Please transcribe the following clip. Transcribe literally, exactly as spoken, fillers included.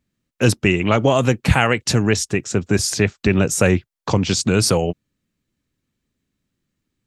as being? Like, what are the characteristics of this shift in, let's say, consciousness or